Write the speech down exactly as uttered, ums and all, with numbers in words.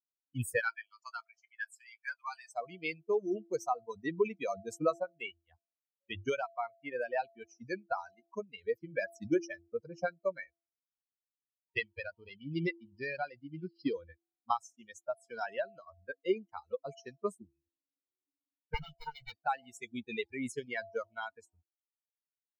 Il serale è noto da precipitazioni in graduale esaurimento ovunque, salvo deboli piogge sulla Sardegna. Peggiora a partire dalle Alpi occidentali, con neve fin verso i duecento trecento metri. Temperature minime in generale diminuzione, massime stazionarie al nord e in calo al centro-sud. Per ulteriori dettagli seguite le previsioni aggiornate sul